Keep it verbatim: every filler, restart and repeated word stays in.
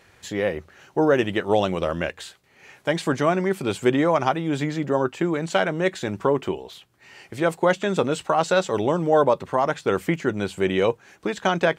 C A. We're ready to get rolling with our mix. Thanks for joining me for this video on how to use EZdrummer two inside a mix in Pro Tools. If you have questions on this process or learn more about the products that are featured in this video, please contact